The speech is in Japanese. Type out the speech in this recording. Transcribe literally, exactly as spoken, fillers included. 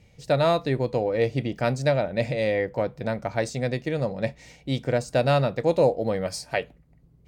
きたなということを、えー、日々感じながらね、えー、こうやってなんか配信ができるのもね、いい暮らしだななんてことを思います。はい。